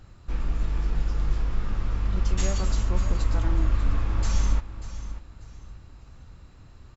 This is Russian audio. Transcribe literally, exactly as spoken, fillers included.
у тебя как с плохой стороны